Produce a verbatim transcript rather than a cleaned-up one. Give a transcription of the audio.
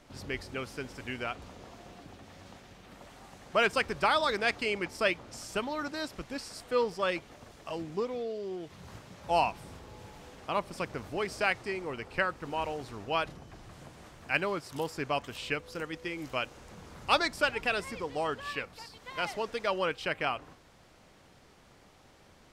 This makes no sense to do that. But it's like the dialogue in that game, it's like similar to this, but this feels like a little off. I don't know if it's like the voice acting or the character models or what. I know it's mostly about the ships and everything, but I'm excited to kind of see the large ships. That's one thing I want to check out.